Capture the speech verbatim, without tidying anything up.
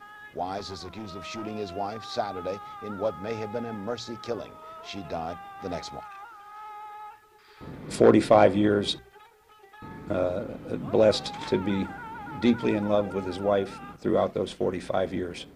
Wise is accused of shooting his wife Saturday in what may have been a mercy killing. She died the next morning. forty-five years, uh, blessed to be deeply in love with his wife throughout those forty-five years.